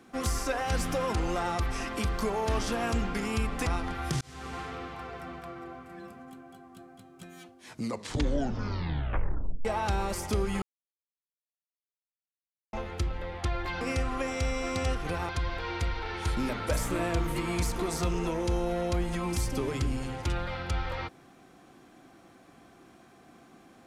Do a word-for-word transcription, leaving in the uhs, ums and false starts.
Усе здолав і кожен бій на полі я стою і виграв. Небесне військо за мною стоїть.